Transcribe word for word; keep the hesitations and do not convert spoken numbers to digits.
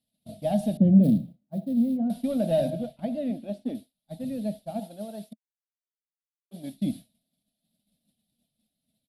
gas attendant. I said, ये यहाँ क्यों लगाया? Because I get interested. I tell you, I start whenever I see Mirchi.